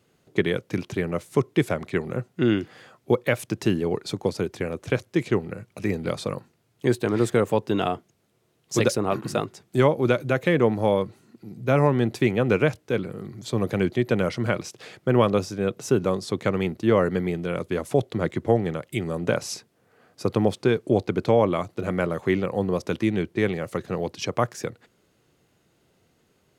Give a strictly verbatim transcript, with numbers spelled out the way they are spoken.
det till trehundrafyrtiofem kronor. Mm. Och efter tio år så kostar det trehundratrettio kronor att inlösa dem. Just det, men då ska du ha fått dina sex komma fem procent. Ja, och där, där kan ju de ha... Där har de en tvingande rätt eller, som de kan utnyttja när som helst. Men å andra sidan så kan de inte göra det med mindre än att vi har fått de här kupongerna innan dess. Så att de måste återbetala den här mellanskillnaden om de har ställt in utdelningar för att kunna återköpa aktien.